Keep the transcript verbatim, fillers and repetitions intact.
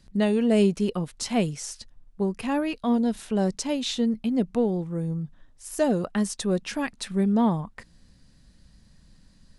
No lady of taste will carry on a flirtation in a ballroom so as to attract remark.